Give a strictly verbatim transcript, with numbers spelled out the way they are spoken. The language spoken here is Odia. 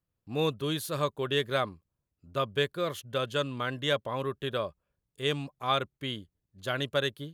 ମୁଁ ଦୁଇ ଶହ କୋଡ଼ିଏ ଗ୍ରାମ ଦ ବେକର୍ସ ଡଜନ ମାଣ୍ଡିଆ ପାଉଁରୁଟିର ଏମ୍ ଆର୍ ପି ଜାଣିପାରେ କି?